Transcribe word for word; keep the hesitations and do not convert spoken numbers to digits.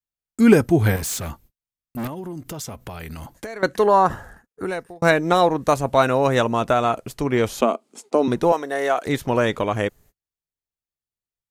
Yle Puheessa naurun tasapaino. Tervetuloa Yle Puheen naurun tasapaino-ohjelmaan. Täällä studiossa Tommi Tuominen ja Ismo Leikola. Hei.